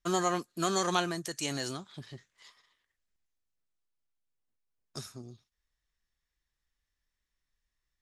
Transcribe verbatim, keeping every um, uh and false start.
No, no, no normalmente tienes, ¿no? Ujú.